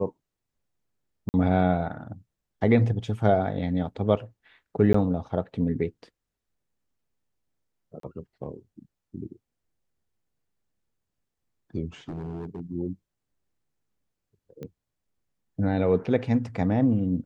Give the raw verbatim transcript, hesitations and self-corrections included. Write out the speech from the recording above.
طب ما حاجة أنت بتشوفها يعني يعتبر كل يوم لو خرجت من البيت. أعرف تمشي باليوم. أنا لو قلت لك أنت كمان